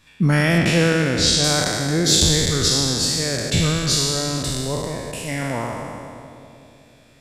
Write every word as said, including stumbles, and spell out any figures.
Man carried a stack of newspapers on his head, turns around to look at the camera.